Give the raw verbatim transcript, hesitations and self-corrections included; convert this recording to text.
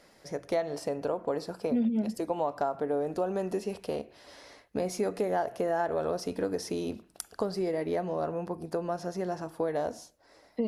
universidad queda en el centro, por eso es que Ujú. estoy como acá, pero eventualmente si es que me decido queda- quedar o algo así, creo que sí consideraría moverme un poquito más hacia las afueras. Sí.